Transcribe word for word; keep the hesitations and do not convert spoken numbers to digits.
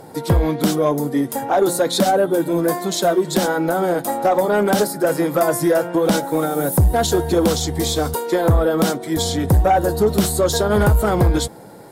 دیگه اون دورا بودی عروسک شهر بدون تو شبیه جهنمه توانم نرسید از این وضعیت بلند کنمت نشد که باشی پیشم کنار من پیشی بعد تو دوست داشتن و نفهموندش